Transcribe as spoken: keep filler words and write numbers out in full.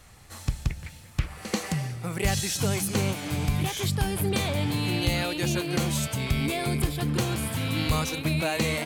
Вряд ли что изменит, вряд ли что изменит. Не уйдешь от грусти, не уйдешь от грусти. Может быть, поверь,